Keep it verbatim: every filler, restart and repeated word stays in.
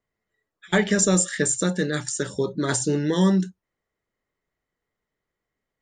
هر کس از خصلت نفس خود مصون ماند